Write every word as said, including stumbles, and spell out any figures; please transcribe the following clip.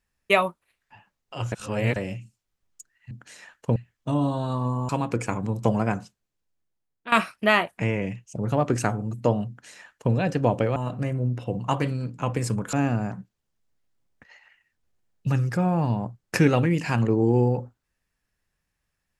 เดียวโอเคผมเออเข้ามาปรึกษาผมตรงๆแล้วกันอ่ะได้เออสมมติเข้ามาปรึกษาผมตรงๆผมก็อาจจะบอกไปว่าในมุมผมเอาเป็นเอาเป็นสมมติว่ามันก็คือเราไม่มีทางรู้